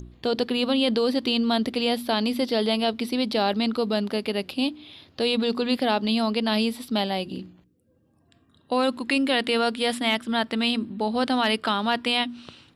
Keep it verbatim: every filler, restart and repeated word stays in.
तो तकरीबन ये दो से तीन मंथ के लिए आसानी से चल जाएंगे। आप किसी भी जार में इनको बंद करके रखें तो ये बिल्कुल भी ख़राब नहीं होंगे, ना ही इसे स्मेल आएगी। और कुकिंग करते वक्त या स्नैक्स बनाते में बहुत हमारे काम आते हैं।